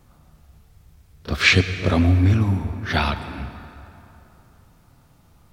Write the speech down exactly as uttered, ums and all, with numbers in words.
To vše pro mou milou žádnou.